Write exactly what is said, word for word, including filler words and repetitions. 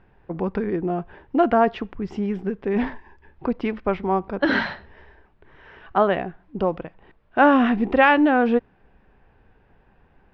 роботою на, на дачу з'їздити, котів пожмакати. Але, добре. А, від реального життя